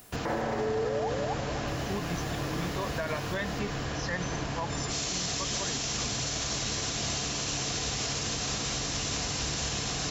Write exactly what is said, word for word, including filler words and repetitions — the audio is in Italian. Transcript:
Fu distribuito dalla twentieth Century Fox Incorporated.